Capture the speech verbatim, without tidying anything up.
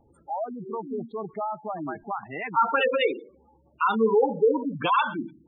Olha o professor Cássio aí. Mas com a regra. Ah, peraí, peraí. Anulou o gol do Gabi.